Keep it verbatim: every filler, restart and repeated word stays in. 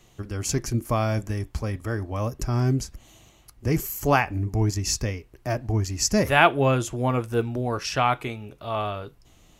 They're six and five. They've played very well at times. They flattened Boise State at Boise State. That was one of the more shocking uh,